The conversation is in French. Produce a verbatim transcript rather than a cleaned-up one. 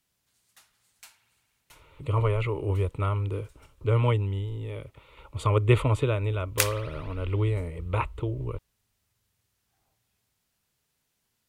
Grand voyage au, au Vietnam de, d'un mois et demi. Euh, on s'en va défoncer l'année là-bas. On a loué un bateau.